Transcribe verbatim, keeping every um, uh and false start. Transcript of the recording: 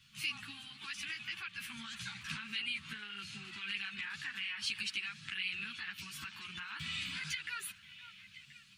Fiind cu costurile foarte frumoase. Am venit cu colega mea care a și câștigat premiul care a fost acordat. Încercăm să